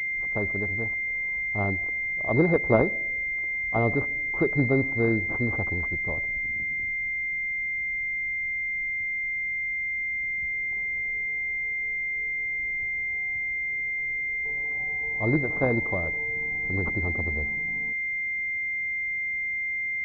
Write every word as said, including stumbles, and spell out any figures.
space a little bit. Um, I'm going to hit play, and I'll just quickly run through some of the settings we've got. I'll leave it fairly quiet, so I'm going to speak on top of it.